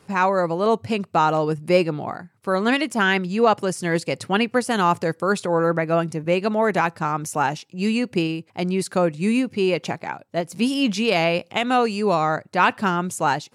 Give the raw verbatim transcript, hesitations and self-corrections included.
power of a little pink bottle with Vegamour. For a limited time, U Up listeners get twenty percent off their first order by going to vegamour.com slash UUP and use code U U P at checkout. That's V-E-G-A-M-O-U-R dot com slash